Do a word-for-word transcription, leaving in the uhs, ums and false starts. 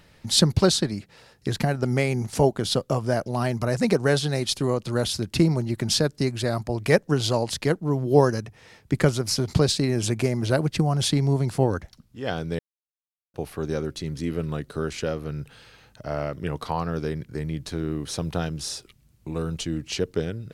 Simplicity is kind of the main focus of that line, but I think it resonates throughout the rest of the team when you can set the example, get results, get rewarded because of simplicity as a game. Is that what you want to see moving forward? Yeah, and they for the other teams, even like Kurashev and uh, you know Connor, they they need to sometimes learn to chip in